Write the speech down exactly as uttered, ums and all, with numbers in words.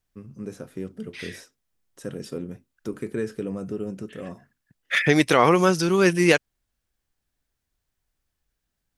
Un un desafío, pero pues se resuelve. ¿Tú qué crees que es lo más duro en tu trabajo? En mi trabajo lo más duro es lidiar